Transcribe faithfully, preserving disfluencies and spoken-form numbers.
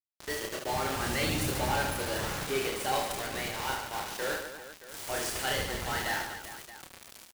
At the bottom, I may use the bottom for the gig itself, or I may not, I'm not sure. I'll just cut it and find out.